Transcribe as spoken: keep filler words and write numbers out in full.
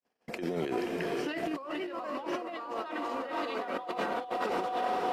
След изборите в Московия останем свидетели на нова